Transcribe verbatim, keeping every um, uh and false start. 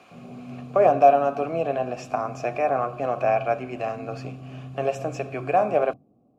Poi andarono a dormire nelle stanze, che erano al piano terra, dividendosi. Nelle stanze più grandi avrebbero